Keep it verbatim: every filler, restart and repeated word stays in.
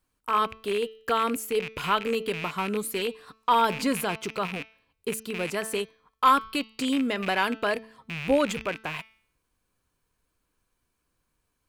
آپ کے کام سے بھاگنے کے بہانوں سے عاجز آ چکا ہوں، اس کی وجہ سے آپ کے ٹیم ممبران پر بوجھ پڑتا ہے۔